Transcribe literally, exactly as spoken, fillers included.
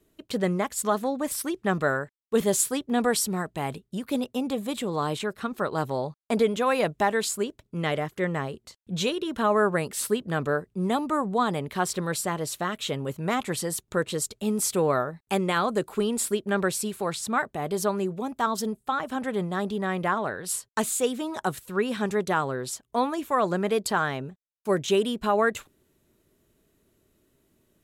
to the next level with Sleep Number. With a Sleep Number smart bed, you can individualize your comfort level and enjoy a better sleep night after night. J D Power ranks Sleep Number number one in customer satisfaction with mattresses purchased in-store. And now the Queen Sleep Number C four smart bed is only one thousand five hundred ninety-nine dollars, a saving of three hundred dollars, only for a limited time. For J D Power